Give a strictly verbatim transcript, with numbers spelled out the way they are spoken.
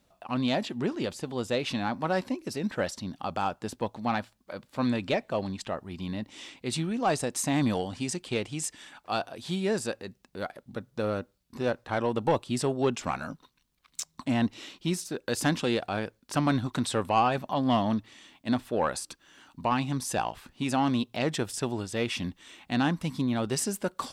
on the edge, really, of civilization. I, what I think is interesting about this book, when I, from the get-go, when you start reading it, is you realize that Samuel, he's a kid. He's uh, he is, a, but the the title of the book, he's a woods runner, and he's essentially a, someone who can survive alone in a forest by himself. He's on the edge of civilization, and I'm thinking, you know, this is the